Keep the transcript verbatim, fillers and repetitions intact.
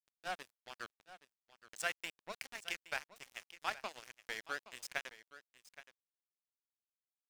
That is wonderful. That is wonderful. As I think, what can I give back to him? My following favorite is kind of favorite is kind of